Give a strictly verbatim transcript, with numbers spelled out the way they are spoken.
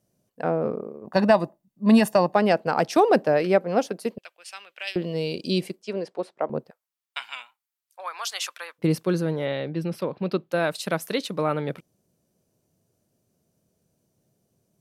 Когда вот мне стало понятно, о чем это, я поняла, что это действительно такой самый правильный и эффективный способ работы. Uh-huh. Ой, можно еще про переиспользование бизнесовых? Мы тут а, вчера встреча была, она мне